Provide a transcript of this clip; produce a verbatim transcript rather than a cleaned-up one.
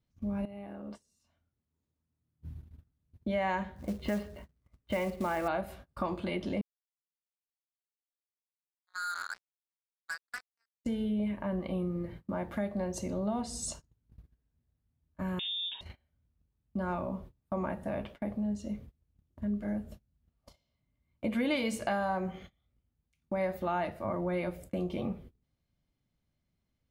What else? Yeah, it just changed my life completely. And in my pregnancy loss, and now for my third pregnancy and birth. It really is a way of life or way of thinking.